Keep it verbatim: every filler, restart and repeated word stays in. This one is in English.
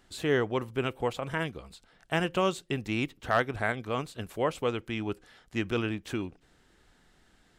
here would have been, of course, on handguns. And it does indeed target handguns in force, whether it be with the ability to